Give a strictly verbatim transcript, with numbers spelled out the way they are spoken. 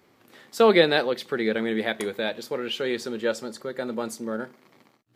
So again, that looks pretty good. I'm going to be happy with that. Just wanted to show you some adjustments quick on the Bunsen burner.